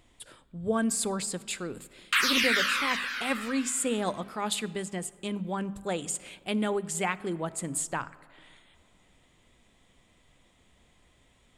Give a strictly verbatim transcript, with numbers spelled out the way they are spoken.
one source of truth. You're going to be able to track every sale across your business in one place and know exactly what's in stock.